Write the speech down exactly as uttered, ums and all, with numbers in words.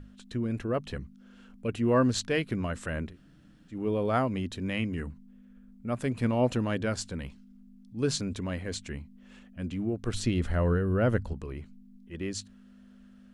to interrupt him. "But you are mistaken, my friend. You will allow me to name you. Nothing can alter my destiny. Listen to my history, and you will perceive how irrevocably it is